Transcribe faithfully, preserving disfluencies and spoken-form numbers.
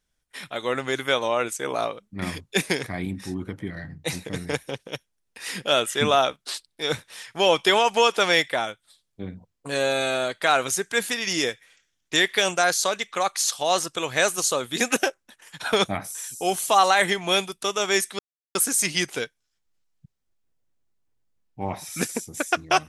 Agora no meio do velório, sei lá. Não, cair em público é pior, não tem o que fazer. Ah, sei lá. Bom, tem uma boa também, cara. É. É, cara, você preferiria ter que andar só de Crocs rosa pelo resto da sua vida ou Nossa, falar rimando toda vez que você se irrita? nossa senhora.